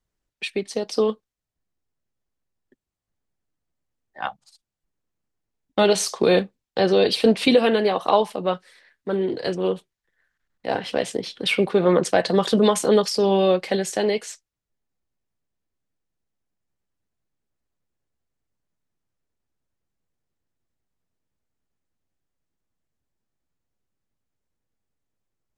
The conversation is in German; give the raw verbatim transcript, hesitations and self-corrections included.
Spielst du jetzt so? Ja. Aber das ist cool. Also ich finde, viele hören dann ja auch auf, aber man, also ja, ich weiß nicht. Ist schon cool, wenn man es weitermacht. Und du machst auch noch so Calisthenics.